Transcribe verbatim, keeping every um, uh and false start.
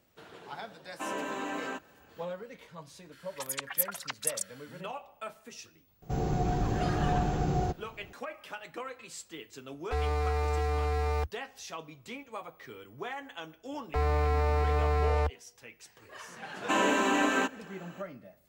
I have the death certificate here. Well, I really can't see the problem. I mean, if Jameson's dead, then we really... Not officially. Look, it quite categorically states in the working practices manual, death shall be deemed to have occurred when and only when rigor mortis takes place. We've agreed on brain death.